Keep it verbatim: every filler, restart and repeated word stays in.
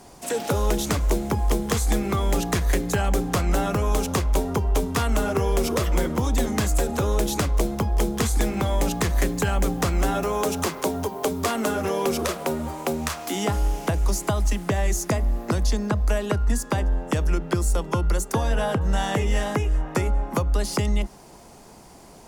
Цветочно, пусть немножко, хотя бы понарошку, понарошку. Мы будем вместе точно, пусть немножко, хотя бы понарошку, понарошку. Я так устал тебя искать, ночи напролет не спать. Я влюбился в образ твой, родная, ты воплощение